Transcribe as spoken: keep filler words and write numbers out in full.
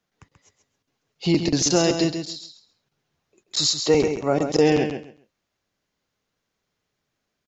He decided to stay right there.